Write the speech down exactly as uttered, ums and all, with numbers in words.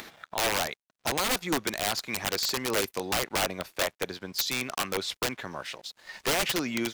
Alright, a lot of you have been asking how to simulate the light riding effect that has been seen on those Sprint commercials. They actually use